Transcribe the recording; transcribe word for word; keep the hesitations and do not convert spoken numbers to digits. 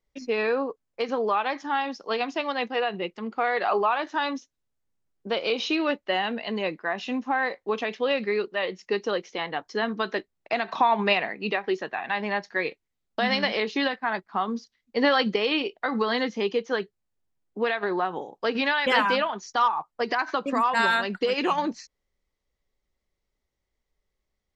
too is a lot of times, like I'm saying when they play that victim card, a lot of times the issue with them and the aggression part, which I totally agree with, that it's good to like stand up to them, but the in a calm manner. You definitely said that, and I think that's great. But I think Hmm. the issue that kind of comes is that like they are willing to take it to like whatever level. Like you know what I mean? Like they Yeah, don't stop. Like that's the problem. Like they exactly. don't